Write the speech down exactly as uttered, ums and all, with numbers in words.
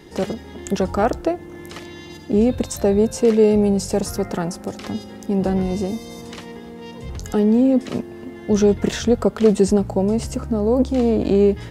Джакарты и представители Министерства транспорта Индонезии. Они уже пришли как люди, знакомые с технологией, и